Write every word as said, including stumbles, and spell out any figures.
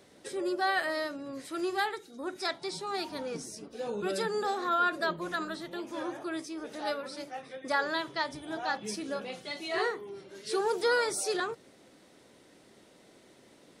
শনিবার শনিবার ভোর চারটের সময় এখানে এসেছি। প্রচন্ড হাওয়ার দাপট, আমরা সেটা উপভোগ করেছি হোটেলে বসে। জানলার কাজগুলো কাজ ছিল, হ্যাঁ, সমুদ্রেও এসেছিলাম।